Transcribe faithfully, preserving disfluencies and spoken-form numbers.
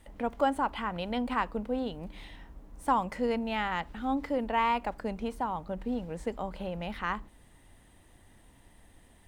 รบกวนสอบถามนิดนึงค่ะคุณผู้หญิงสองคืนเนี่ยห้องคืนแรกกับคืนที่สองคุณผู้หญิงรู้สึกโอเคไหมคะ